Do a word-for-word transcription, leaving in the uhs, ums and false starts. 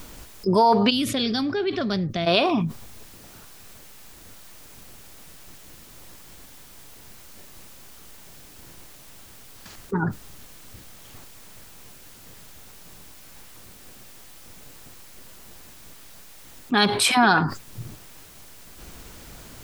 गोभी सलगम का भी तो बनता है। हाँ। अच्छा।